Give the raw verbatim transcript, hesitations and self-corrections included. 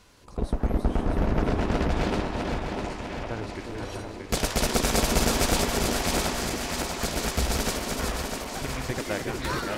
Close positions. That is good. That is good. Pick up that gun.